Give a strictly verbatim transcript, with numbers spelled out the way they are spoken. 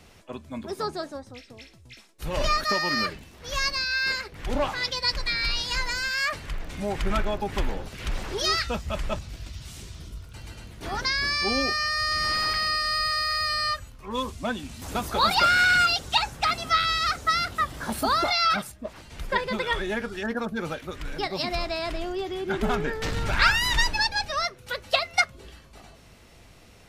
あれなんとか。そうそうそうそうそう。さあくたばるね。嫌だ。ほら。負けたくない。やだ。もう背中は取ったぞ。いや。ほら。おお。うん、何？出すか出すか。おやー、一回スカニバー。かすった。かすった。使い方が。やり方やり方教えてください。やだやだやだやだよやだやだ。なんで？ああ、待って待って待って、ぶっちゃんだ。